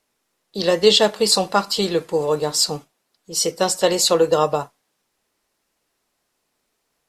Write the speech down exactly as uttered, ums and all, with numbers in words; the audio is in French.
Il a déjà pris son parti, le pauvre garçon ; il s'est installé sur le grabat.